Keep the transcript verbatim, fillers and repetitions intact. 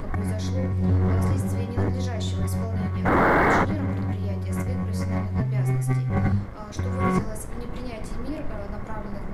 произошло вследствие ненадлежащего исполнения инженером предприятия своих профессиональных обязанностей, что выразилось в непринятии мер, направленных